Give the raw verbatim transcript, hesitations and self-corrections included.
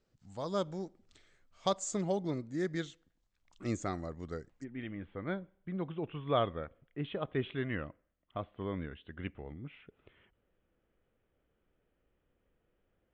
Valla bu Hudson Hoagland diye bir insan var, bu da bir bilim insanı. bin dokuz yüz otuzlarda eşi ateşleniyor, hastalanıyor, işte grip olmuş.